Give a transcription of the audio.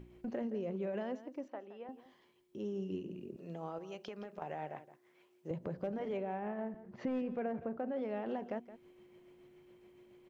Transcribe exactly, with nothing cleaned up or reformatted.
Tres días. Yo era de esa que salía y no había quien me parara. Después cuando llegaba, sí, pero después cuando llegaba a la casa